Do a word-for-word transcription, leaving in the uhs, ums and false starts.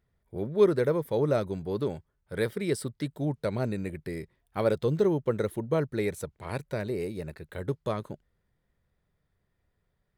ஒவ்வொரு தடவ ஃபவுல் ஆகும்போதும் ரெஃபரிய சுத்தி கூட்டமா நின்னுகிட்டு அவர தொந்தரவு பண்ற ஃபுட்பால் பிளேயர்ஸ பார்த்தாலே எனக்கு கடுப்பாகும்.